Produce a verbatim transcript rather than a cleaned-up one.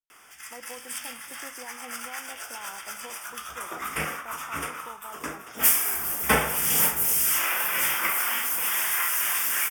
Mae bod yn sensitif i anghenion y claf yn hollbwysig yn darparu gofal i